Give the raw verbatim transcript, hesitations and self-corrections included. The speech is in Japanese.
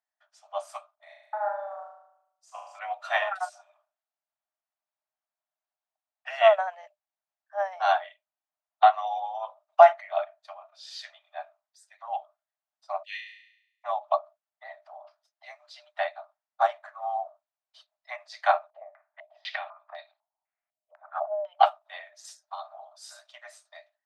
そう、まあ、そうね。そう、それも帰るしさ。そうで、なんです。はい。はい。あの、バイクが一応私趣味になるんですけど、その、の、ばえっと、展示みたいな、バイクの展示館、展示館みたいなのがはい。あって、すあの、鈴木ですね。